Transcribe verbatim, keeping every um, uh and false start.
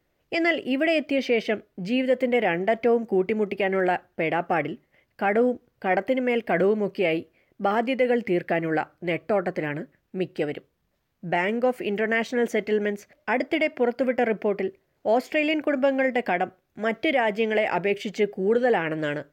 എന്നാൽ ഇവിടെ എത്തിയ ശേഷം ജീവിതത്തിൻ്റെ രണ്ടറ്റവും കൂട്ടിമുട്ടിക്കാനുള്ള പെടാപ്പാടിൽ കടവും കടത്തിനുമേൽ കടവുമൊക്കെയായി ബാധ്യതകൾ തീർക്കാനുള്ള നെട്ടോട്ടത്തിലാണ് മിക്കവരും. ബാങ്ക് ഓഫ് ഇന്റർനാഷണൽ സെറ്റിൽമെന്റ്സ് അടുത്തിടെ പുറത്തുവിട്ട റിപ്പോർട്ടിൽ ഓസ്ട്രേലിയൻ കുടുംബങ്ങളുടെ കടം മറ്റ് രാജ്യങ്ങളെ അപേക്ഷിച്ച് കൂടുതലാണെന്നാണ്